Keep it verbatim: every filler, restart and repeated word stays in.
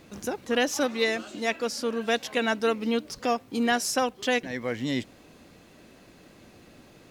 Zatrę sobie jako suróweczkę na drobniutko i na soczek. Najważniejsze.